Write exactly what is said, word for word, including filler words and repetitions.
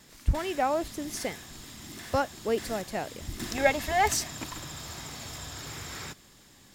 twenty dollars to the cent. But wait till I tell you. You ready for this?